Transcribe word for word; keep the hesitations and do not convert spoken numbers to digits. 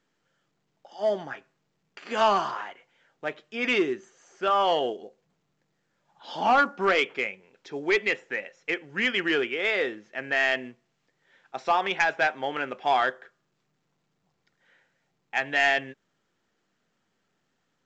Oh my God. Like, it is so heartbreaking to witness this. It really, really is. And then Asami has that moment in the park. And then